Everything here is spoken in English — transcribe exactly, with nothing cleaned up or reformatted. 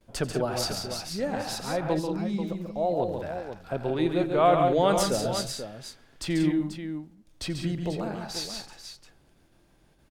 to bless us. Yes, I believe all of that. I believe that God wants us to, to be blessed.